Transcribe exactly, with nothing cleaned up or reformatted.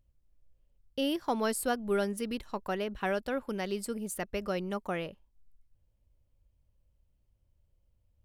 এই সময়ছোৱাক বুৰঞ্জীবিদসকলে ভাৰতৰ সোণালী যুগ হিচাপে গণ্য কৰে।